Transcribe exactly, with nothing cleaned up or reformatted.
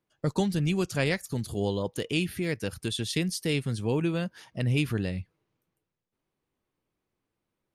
Er komt een nieuwe trajectcontrole op de E veertig tussen Sint Stevens-Woluwe en Heverlee.